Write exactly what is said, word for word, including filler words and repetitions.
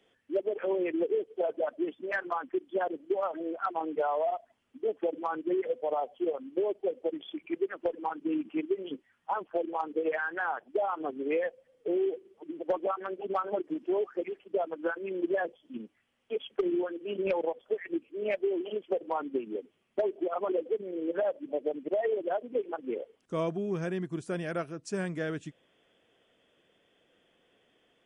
لەبەر ئەوەیە لە ئێستادا پێشنیارمان کرد جارێک بۆ ئەم هەنگاوە بۆ فەرماندەی ئۆپەراسیۆن بۆ سەرپەرشتیکردنی فەرماندەییکردنی ئەم فەرماندەیانە دامەزرێ و ڕەزامەندیمان وەرگرتەوە خەریکی دامەزرانی ملاچین هیچ پەیوەندی نییە و ڕەفسەحێک نییە بۆ هیچ فەرماندەیە بەڵکو ئەمە لە زەمینی ملاتی بەدەمدرایە لە هەندێک مەردەیە. کابوو هەرێمی کوردستانی عێراق چه هەنگاوێکی